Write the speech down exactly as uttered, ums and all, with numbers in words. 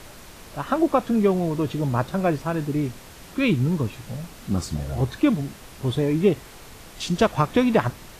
한국 같은 경우도 지금 마찬가지 사례들이 꽤 있는 것이고. 맞습니다. 어떻게 보세요? 이게 진짜 과학적이지 않,